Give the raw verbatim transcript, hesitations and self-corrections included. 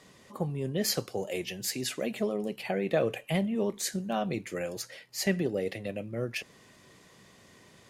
Local municipal agencies regularly carried out annual tsunami drills simulating an emergency.